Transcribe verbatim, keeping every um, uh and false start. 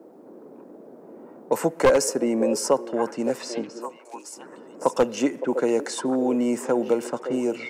وفك أسري من سطوة نفسي، فقد جئتك يكسوني ثوب الفقير